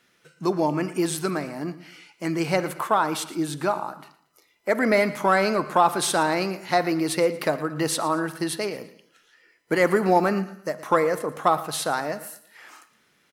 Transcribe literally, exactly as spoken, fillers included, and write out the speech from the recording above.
The woman is the man, and the head of Christ is God. Every man praying or prophesying, having his head covered, dishonoreth his head. But every woman that prayeth or prophesieth